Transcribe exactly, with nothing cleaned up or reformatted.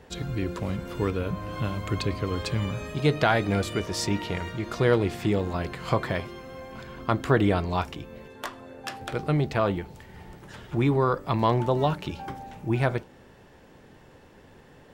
viewpoint for that uh, particular tumor. You get diagnosed with a C CAM, you clearly feel like, okay, I'm pretty unlucky. But let me tell you, we were among the lucky. We have a